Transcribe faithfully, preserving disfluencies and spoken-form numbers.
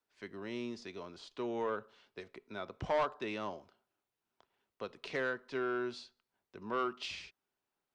figurines. They go in the store. They've now the park they own, but the characters, the merch,